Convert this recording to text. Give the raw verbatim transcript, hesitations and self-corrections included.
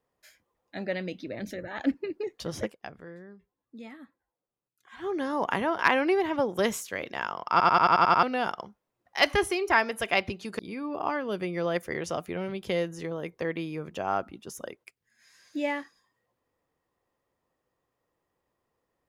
I'm gonna make you answer that. Just like ever. Yeah. I don't know. I don't. I don't even have a list right now. I, I don't know. At the same time, it's like I think you could, you are living your life for yourself. You don't have any kids. You're like thirty. You have a job. You just like. Yeah.